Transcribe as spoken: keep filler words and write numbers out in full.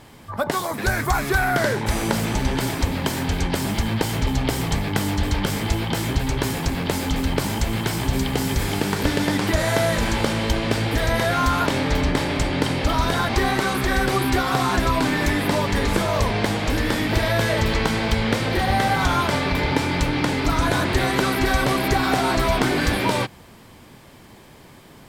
¡A todos les valle!